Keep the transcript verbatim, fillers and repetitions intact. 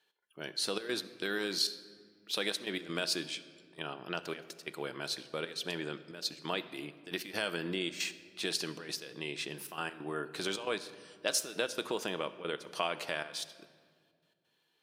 Right. So there is, there is, so I guess maybe the message, you know, not that we have to take away a message, but I guess maybe the message might be that if you have a niche, just embrace that niche and find where, because there's always, that's the, that's the cool thing about whether it's a podcast,